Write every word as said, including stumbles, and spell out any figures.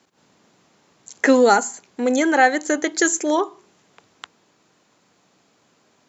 класс мне нравится это число